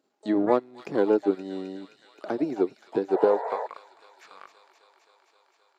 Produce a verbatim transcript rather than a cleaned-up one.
you want careless only I think it's a there's a bell curve